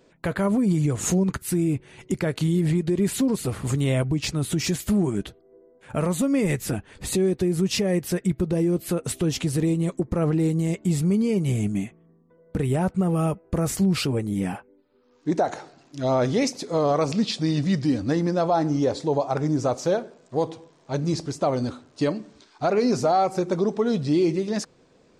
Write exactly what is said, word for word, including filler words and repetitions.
каковы ее функции и какие виды ресурсов в ней обычно существуют. Разумеется, все это изучается и подается с точки зрения управления изменениями. Приятного прослушивания. Итак, есть различные виды наименования слова «организация». Вот одни из представленных тем. Организация – это группа людей, деятельность.